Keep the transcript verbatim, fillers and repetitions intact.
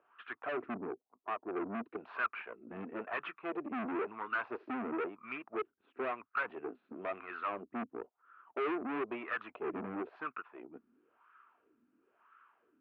Straightforward, popular misconception. An educated Indian will necessarily meet with strong prejudice among his own people, or will be educated with sympathy with